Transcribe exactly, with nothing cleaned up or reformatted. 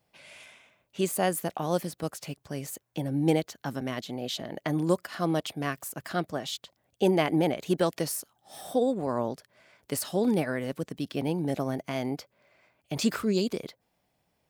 He says that all of his books take place in a minute of imagination. And look how much Max accomplished in that minute. He built this whole world, this whole narrative with a beginning, middle, and end, and he created